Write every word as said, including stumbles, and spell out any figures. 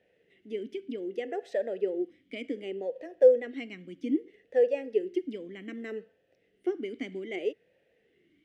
Giữ chức vụ Giám đốc Sở Nội vụ kể từ ngày một tháng tư năm hai nghìn không trăm mười chín, thời gian giữ chức vụ là năm năm. Phát biểu tại buổi lễ,